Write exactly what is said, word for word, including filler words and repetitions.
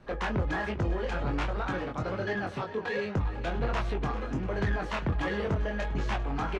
කන්න මගේ ඩෝලේ අර නටලා අරගෙන පදවල දෙන්න සතුටේ ගන්දර පස්සේ බා උඹට දෙන්න සප් කෙල්ලේ වල නැති සප් මගේ